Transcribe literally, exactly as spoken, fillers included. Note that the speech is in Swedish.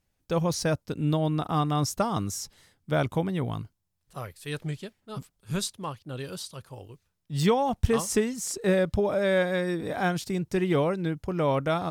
inte har sett någon annanstans. Välkommen Johan. Tack så jättemycket. Ja, höstmarknad i Östra Karup. Ja, precis. Ja. Eh, på eh, Ernst Interiör nu på lördag,